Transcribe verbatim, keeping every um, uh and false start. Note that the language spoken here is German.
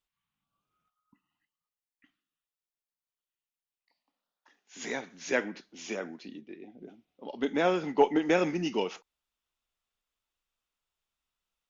Sehr, sehr gut, sehr gute Idee. Ja. Aber mit mehreren, Go mit mehreren Minigolf.